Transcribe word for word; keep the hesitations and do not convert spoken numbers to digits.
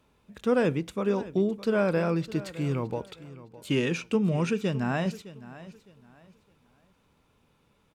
ktoré vytvoril ultrarealistický robot. Tiež tu môžete nájsť